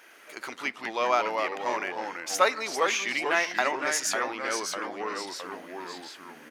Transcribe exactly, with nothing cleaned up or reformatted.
a complete blowout of the opponent. Slightly worse shooting night. I don't necessarily know if it was